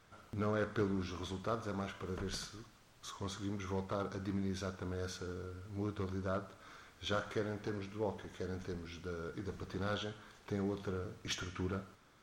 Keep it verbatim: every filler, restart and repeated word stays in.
Não é pelos resultados, é mais para ver se, se conseguimos voltar a dinamizar também essa modalidade, já que quer em termos de hóquei, quer em termos da, e da patinagem, tem outra estrutura